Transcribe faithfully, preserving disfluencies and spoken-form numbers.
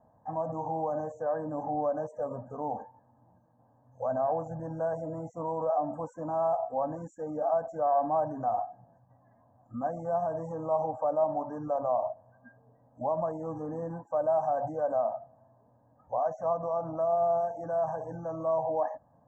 نحمده ونستعينه ونستغفره ونعوذ بالله من شرور أنفسنا ومن سيئات أعمالنا من يهده الله فلا مضل له ومن يضلل فلا هادي له وأشهد أن لا إله إلا الله وحده